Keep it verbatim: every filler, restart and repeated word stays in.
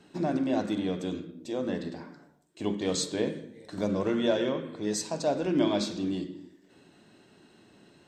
하나님의 아들이어든 뛰어내리라. 기록되었으되 그가 너를 위하여 그의 사자들을 명하시리니